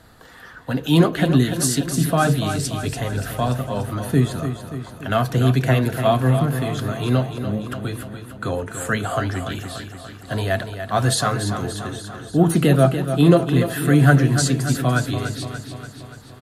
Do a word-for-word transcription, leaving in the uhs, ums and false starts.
When Enoch had lived sixty-five years, he became the father of Methuselah. And after he became the father of Methuselah, Enoch walked with God three hundred years. And he had other sons and daughters. Altogether, Enoch lived three hundred sixty-five years.